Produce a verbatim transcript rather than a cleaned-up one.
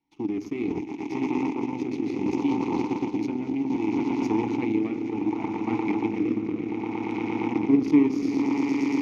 su deseo, siempre no conoce sus instintos y solamente se deja llevar por la magia que tiene dentro. Entonces,